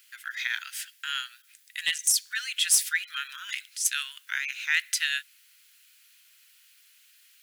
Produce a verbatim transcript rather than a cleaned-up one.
ever have. Um, and it's really just freed my mind. So I had to